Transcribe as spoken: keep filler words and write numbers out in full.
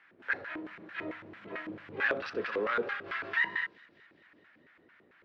I have to stick to the rope.